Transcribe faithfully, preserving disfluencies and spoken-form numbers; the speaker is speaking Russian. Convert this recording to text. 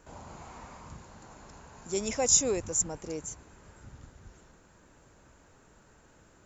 я не хочу это смотреть